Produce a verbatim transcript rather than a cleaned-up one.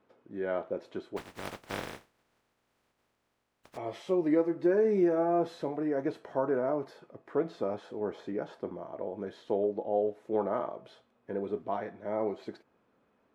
Yeah, that's just what you got. Uh, so the other day, uh, somebody, I guess, parted out a Princess or a Siesta model, and they sold all four knobs. And it was a buy it now. It was sixty.